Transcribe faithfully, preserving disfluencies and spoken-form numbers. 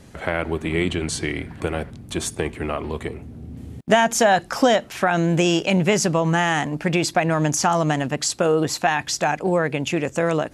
had with the agency, then I just think you're not looking. That's a clip from The Invisible Man, produced by Norman Solomon of exposed facts dot org and Judith Ehrlich.